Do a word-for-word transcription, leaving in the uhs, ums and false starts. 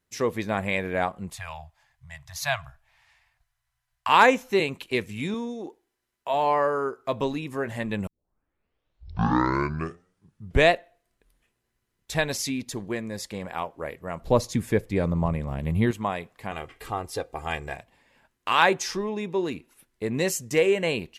trophy's not handed out until mid-December. I think if you are a believer in Hendon Hooker, bet Tennessee to win this game outright, around plus two fifty on the money line. And here's my kind of concept behind that. I truly believe in this day and age,